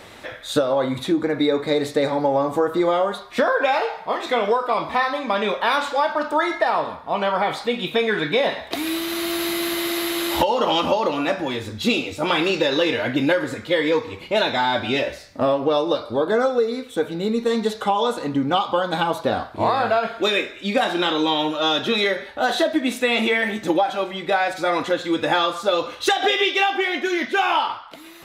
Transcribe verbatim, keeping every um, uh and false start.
So, are you two going to be okay to stay home alone for a few hours? Sure, Daddy. I'm just going to work on patenting my new Ass Wiper three thousand. I'll never have stinky fingers again. Hold on, hold on. That boy is a genius. I might need that later. I get nervous at karaoke, and I got I B S. Oh, uh, well, look, we're going to leave, so if you need anything, just call us and do not burn the house down. Yeah. All right, Daddy. Wait, wait. You guys are not alone. Uh, Junior, uh, Chef Pee Pee staying here to watch over you guys because I don't trust you with the house. So, Chef Pee Pee, get up here and do your job!